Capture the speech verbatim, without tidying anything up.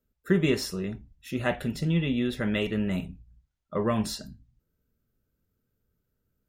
Previously, she had continued to use her maiden name, Aronson.